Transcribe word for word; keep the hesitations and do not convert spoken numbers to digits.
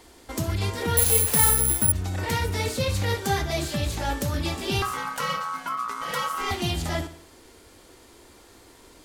Будет рощица, раз дощечка, два дощечка, будет лес.